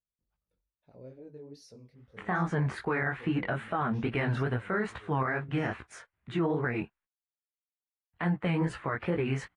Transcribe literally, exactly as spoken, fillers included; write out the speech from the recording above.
However, there was some complaints. Thousand square feet of fun begins with a first floor of gifts, jewelry, and things for kiddies.